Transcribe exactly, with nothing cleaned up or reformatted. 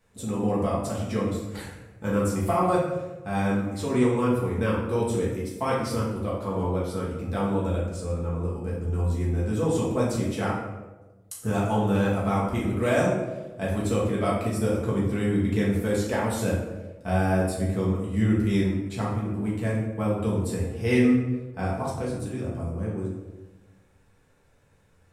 to know more about Tasha Jonas and Anthony Fowler. Um, it's already online for you now. Go to it. It's fight disciple dot com, our website. You can download that episode and have a little bit of a nosy in there. There's also plenty of chat uh, on there about Peter McGrail. Uh, if we're talking about kids that are coming through, we became the first Scouser uh, to become European champion of the weekend. Well done to him. Uh, last person to do that, by the way, was